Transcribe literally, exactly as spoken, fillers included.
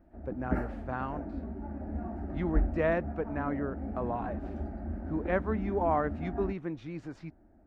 but now you're found. You were dead, but now you're alive. Whoever you are, if you believe in Jesus, He